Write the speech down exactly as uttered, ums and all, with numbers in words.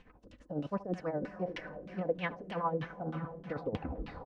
So horse beds where if, you know, they can't sit down on um, their stool.